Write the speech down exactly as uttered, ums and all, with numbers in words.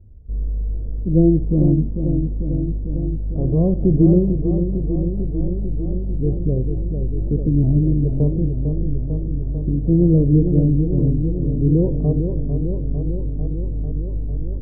Runs from above to below, just like keeping your hand in the pocket. Internal oblique runs from below up.